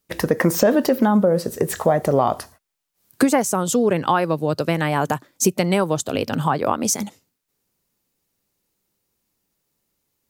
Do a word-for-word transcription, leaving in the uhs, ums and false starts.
To the conservative numbers, it's, it's quite a lot. Kyseessä on suurin aivovuoto Venäjältä sitten Neuvostoliiton hajoamisen.